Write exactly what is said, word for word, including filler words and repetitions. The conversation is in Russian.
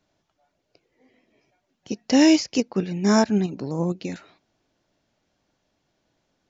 китайский кулинарный блогер